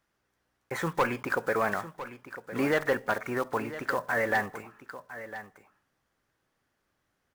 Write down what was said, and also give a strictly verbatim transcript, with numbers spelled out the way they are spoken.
Es un político peruano, es un político peruano líder del partido político Adelante. Político Adelante.